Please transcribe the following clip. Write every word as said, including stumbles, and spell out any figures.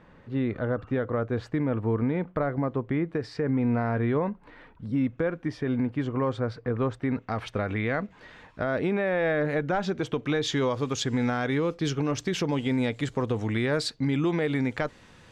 Αγαπητοί ακροατές, στη Μελβούρνη πραγματοποιείται σεμινάριο υπέρ της ελληνικής γλώσσας εδώ στην Αυστραλία. Είναι, εντάσσεται στο πλαίσιο αυτό το σεμινάριο της γνωστής ομογενειακής πρωτοβουλίας «Μιλούμε ελληνικά».